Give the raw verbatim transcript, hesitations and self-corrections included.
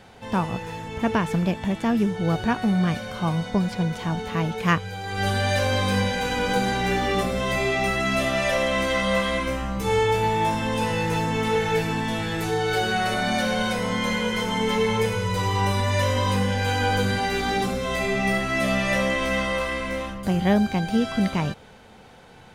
ต่อพระบาทสมเด็จพระเจ้าอยู่หัวพระองค์ใหม่ของปวงชนชาวไทยค่ะไปเริ่มกันที่คุณไก่